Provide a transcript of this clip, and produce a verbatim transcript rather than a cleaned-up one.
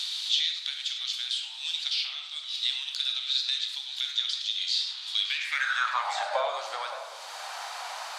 Diego permitiu que nós tivéssemos uma única chapa e um único candidato a presidente, que foi o companheiro de Arce Diniz. Foi bem diferente. Municipal, nós tivemos